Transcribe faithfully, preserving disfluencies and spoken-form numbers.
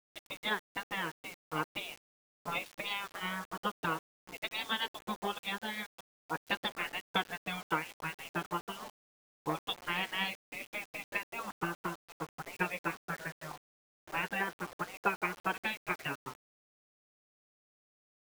चीज़ें अच्छे से आती आती हैं, तो इसलिए मैं मतलब इसलिए मैंने तुमको कॉल किया था कि अच्छे से मैनेज कर लेते हो टाइम, मैं नहीं कर पाता हूँ और तुम नए नए स्किल भी सीख लेते हो, साथ साथ कंपनी का भी काम कर लेते हो। मैं तो यार कंपनी का काम करके ही थक जाता हूँ।